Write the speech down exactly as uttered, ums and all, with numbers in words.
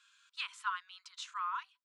Yes, I mean to try.